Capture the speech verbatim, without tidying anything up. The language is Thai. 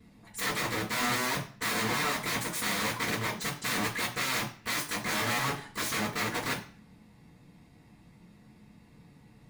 สถาบันแต่ว่าการศึกษาคุณระบบชัดเจนนะครับว่าสถาบันจะสอบผลกระทบ